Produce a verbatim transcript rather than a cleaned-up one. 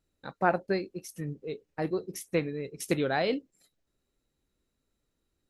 aparte, exten- eh, algo exter- exterior a él,